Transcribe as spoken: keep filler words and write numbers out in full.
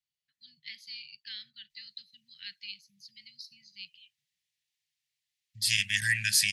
उन ऐसे काम करते हो तो फिर वो आते हैं सीन्स। मैंने वो सीन्स देखे। जी, बिहाइंड द सीन